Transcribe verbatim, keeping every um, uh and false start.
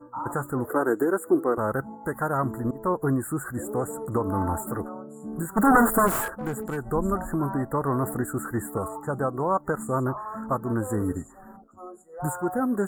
această lucrare de răscumpărare pe care am împlinit-o în Iisus Hristos, Domnul nostru. Discutăm astăzi despre Domnul și Mântuitorul nostru Iisus Hristos, cea de-a doua persoană a Dumnezeirii. Discutăm